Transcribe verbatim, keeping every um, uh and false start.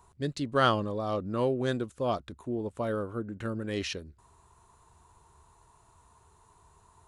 Minty Brown allowed no wind of thought to cool the fire of her determination.